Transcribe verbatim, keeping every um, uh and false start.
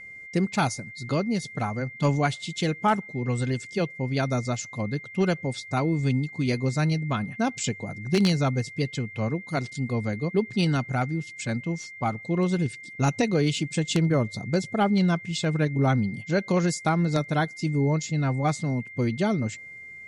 Tymczasem, zgodnie z prawem, to właściciel parku rozrywki odpowiada za szkody, które powstały w wyniku jego zaniedbania. Na przykład, gdy nie zabezpieczył toru kartingowego lub nie naprawił sprzętu w parku rozrywki. Dlatego jeśli przedsiębiorca bezprawnie napisze w regulaminie, że korzystamy z atrakcji wyłącznie na własną odpowiedzialność,